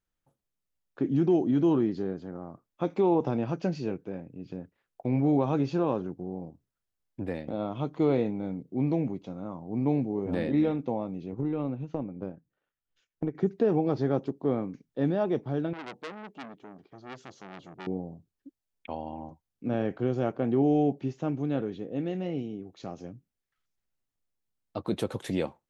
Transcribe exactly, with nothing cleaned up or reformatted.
그 유도, 유도를 이제 제가 학교 다니 학창 시절 때 이제 공부가 하기 싫어가지고 어, 네, 학교에 있는 운동부 있잖아요. 운동부에 한 네, 네. 일 년 동안 이제 훈련을 했었는데 근데 그때 뭔가 제가 조금 애매하게 발 당기고 뺀 느낌이 좀 계속 있었어가지고 어, 네, 그래서 약간 요 비슷한 분야로 이제 엠엠에이 혹시 아세요? 아, 그, 저 격투기요.